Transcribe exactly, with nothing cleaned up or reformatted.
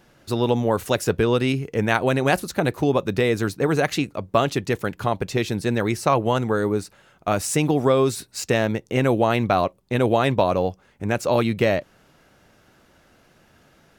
There's a little more flexibility in that one. And that's what's kind of cool about the day is there's, there was actually a bunch of different competitions in there. We saw one where it was a single rose stem in a wine bout, in a wine bottle, and that's all you get.